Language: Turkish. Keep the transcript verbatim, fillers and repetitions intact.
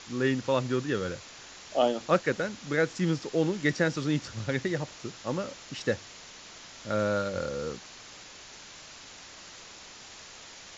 lane falan diyordu ya böyle. Aynen. Hakikaten Brad Stevens onu geçen sezon itibariyle yaptı. Ama işte ee,